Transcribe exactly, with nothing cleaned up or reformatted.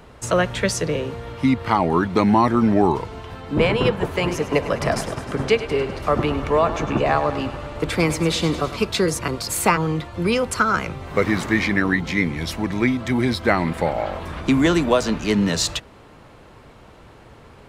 Electricity. He powered the modern world. Many of the things that Nikola Tesla predicted are being brought to reality. The transmission of pictures and sound real time. But his visionary genius would lead to his downfall. He really wasn't in this